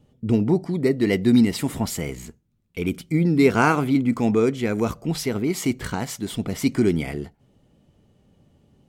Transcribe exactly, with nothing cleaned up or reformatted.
dont beaucoup datent de la domination française. Elle est une des rares villes du Cambodge à avoir conservé ses traces de son passé colonial.